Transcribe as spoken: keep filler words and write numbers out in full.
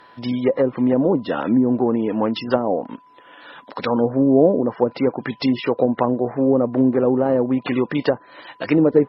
zaidi ya elfu mia moja miongoni mwa nchi zao. Mkutano huo unafuatia kupitishwa kwa mpango huo na bunge la Ulaya wiki iliyopita, lakini mataifa